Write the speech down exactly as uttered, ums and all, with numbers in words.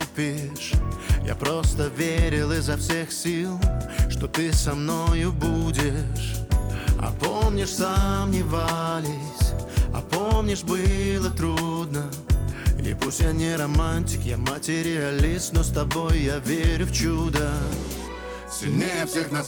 Веришь, я просто верил изо всех сил, что ты со мною будешь. А помнишь, сомневались, а помнишь, было трудно. И пусть я не романтик, я материалист, но с тобой я верю в чудо. Сильнее всех нас